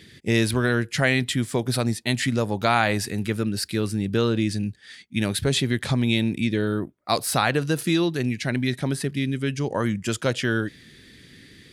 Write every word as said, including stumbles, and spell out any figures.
is we're trying to focus on these entry level guys and give them the skills and the abilities. And, you know, especially if you're coming in either outside of the field and you're trying to become a safety individual, or you just got your